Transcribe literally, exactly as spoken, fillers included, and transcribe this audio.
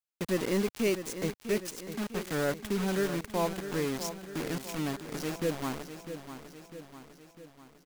If it indicates a fixed temperature of two hundred twelve degrees, the instrument is a good one.